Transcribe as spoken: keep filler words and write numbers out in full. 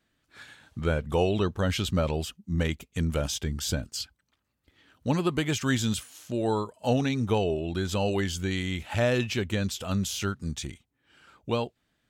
that gold or precious metals make investing sense. One of the biggest reasons for owning gold is always the hedge against uncertainty. Well,